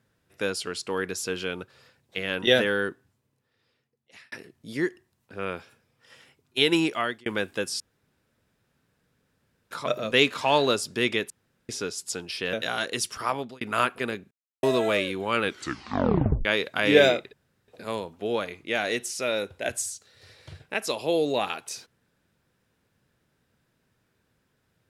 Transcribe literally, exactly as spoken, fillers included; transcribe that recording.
this or a story decision, and yeah. they're you're uh, any argument that's call, they call us bigots, racists, and shit uh, is probably not gonna go the way you want it to go. I, I yeah. oh boy, yeah, it's uh, that's that's a whole lot.